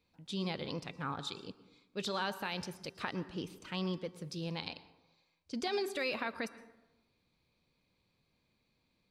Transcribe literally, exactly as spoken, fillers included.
gene editing technology, which allows scientists to cut and paste tiny bits of D N A. To demonstrate how CRISPR